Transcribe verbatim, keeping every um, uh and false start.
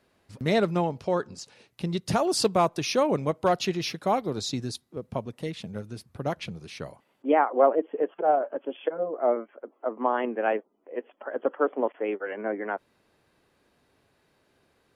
Man of No Importance. Can you tell us about the show and what brought you to Chicago to see this publication or this production of the show? Yeah, well, it's it's a it's a show of of mine that I it's it's a personal favorite. I know you're not